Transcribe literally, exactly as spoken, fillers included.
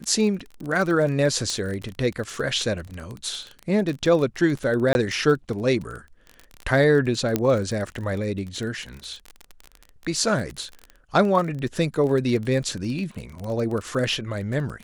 It seemed rather unnecessary to take a fresh set of notes, and to tell the truth I rather shirked the labor, tired as I was after my late exertions. Besides, I wanted to think over the events of the evening while they were fresh in my memory.